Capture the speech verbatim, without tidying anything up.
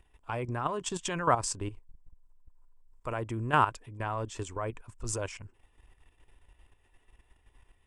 I acknowledge his generosity, but I do not acknowledge his right of possession.